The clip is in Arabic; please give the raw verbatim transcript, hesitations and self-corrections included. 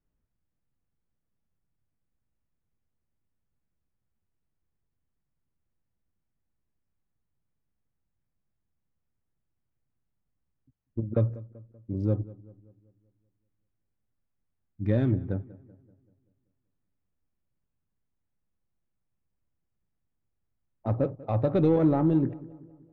بالظبط. بالظبط. جامد ده. أعتقد أعتقد هو اللي عامل